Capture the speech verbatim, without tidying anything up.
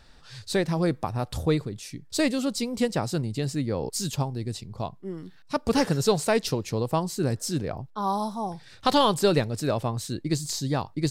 所以他会把它推回去。所以就是说今天假设你今天是有痔疮的一个情况，嗯，他不太可能是用塞球球的方式来治疗哦。他通常只有两个治疗方式，一个是吃药，一个